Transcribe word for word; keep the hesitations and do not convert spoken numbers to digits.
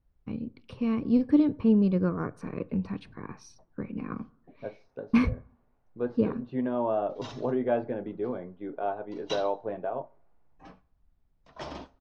I can't, you couldn't pay me to go outside and touch grass right now. That's, that's fair. But yeah. do you know, uh, what are you guys going to be doing? Do you, uh, have you, is that all planned out?